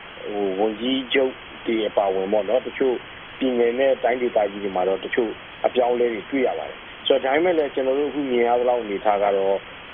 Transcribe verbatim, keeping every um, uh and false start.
ဟိုဝန်ကြီးချုပ်တွေပါဝင်ပေါ့နော်တချို့ပြည်နယ်နဲ့တိုင်းဒေသကြီးတွေမှာတော့တချို့အပြောင်းလဲတွေတွေ့ရပါတယ်ဆိုတော့ဒါပေမဲ့လည်းကျွန်တော်တို့အခုမြင်ရသလောက်အနေထားကတော့